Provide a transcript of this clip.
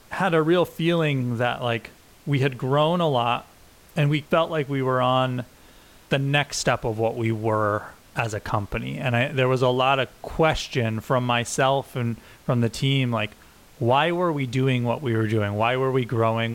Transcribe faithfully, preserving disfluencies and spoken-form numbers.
had a real feeling that like we had grown a lot and we felt like we were on the next step of what we were as a company. And I, there was a lot of question from myself and from the team, like, why were we doing what we were doing? Why were we growing?